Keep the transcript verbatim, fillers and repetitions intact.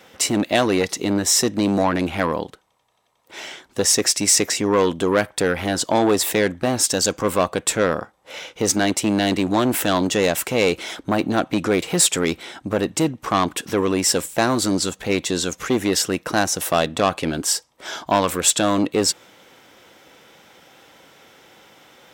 Tim Elliott in the Sydney Morning Herald. The sixty-six-year-old director has always fared best as a provocateur. His nineteen ninety-one film J F K might not be great history, but it did prompt the release of thousands of pages of previously classified documents. Oliver Stone is